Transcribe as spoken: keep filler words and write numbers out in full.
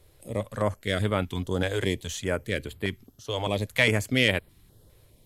ro- rohkea, hyvän tuntuinen yritys ja tietysti suomalaiset keihäsmiehet.